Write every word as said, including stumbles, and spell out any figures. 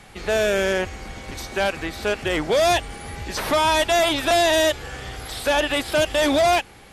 Then it's Saturday, Sunday, what? It's Friday then! Saturday, Sunday, what?